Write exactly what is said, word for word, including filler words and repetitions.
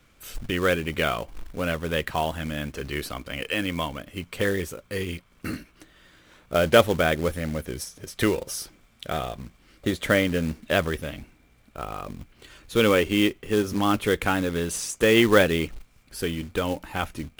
be ready to go whenever they call him in to do something at any moment. He carries a, a duffel bag with him with his, his tools. Um, he's trained in everything. Um, so anyway, he his mantra kind of is stay ready so you don't have to